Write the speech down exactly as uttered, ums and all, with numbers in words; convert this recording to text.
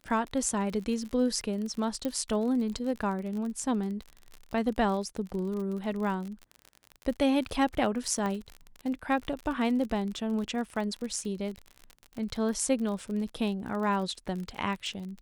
Trot decided these Blueskins must have stolen into the garden when summoned by the bells the Boolooroo had rung, but they had kept out of sight and crept up behind the bench on which our friends were seated until a signal from the king aroused them to action.